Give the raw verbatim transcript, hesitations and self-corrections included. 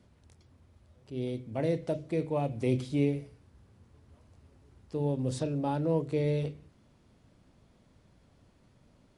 कि एक बड़े तबके को आप देखिए तो मुसलमानों के